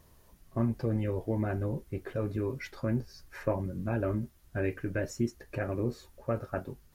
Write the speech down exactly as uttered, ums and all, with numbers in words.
Antonio Romano et Claudio Strunz forment Malón avec le bassiste Carlos Cuadrado.